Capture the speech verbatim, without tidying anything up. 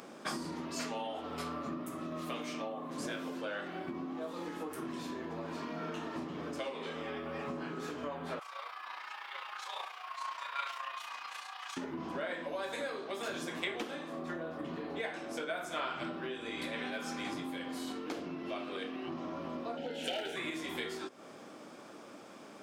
small, functional sample player. Yeah, I'm looking forward to restabilizing. Totally. Some problems. Right. Well, I think that was, wasn't that just a cable thing? Turned out to be a cable. Yeah. So that's not really. I mean, that's an easy fix. Luckily. Luckily. That was the easy fix.